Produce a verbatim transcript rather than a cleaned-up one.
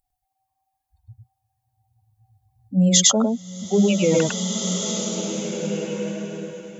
Мишка Гунивер.